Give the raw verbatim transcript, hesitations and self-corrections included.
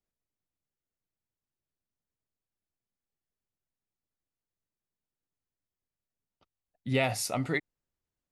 Yes, I'm pretty.